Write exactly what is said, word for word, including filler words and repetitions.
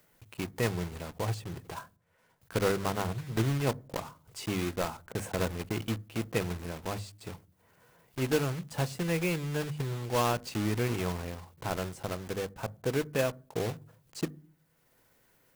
때문이라고 하십니다. 그럴 만한 능력과 지위가 그 사람에게 있기 때문이라고 하시죠. 이들은 자신에게 있는 힘과 지위를 이용하여 다른 사람들의 밭들을 빼앗고 집